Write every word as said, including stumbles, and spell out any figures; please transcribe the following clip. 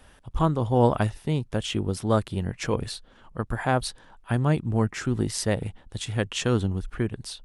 Upon the whole, I think that she was lucky in her choice, or perhaps I might more truly say that she had chosen with prudence.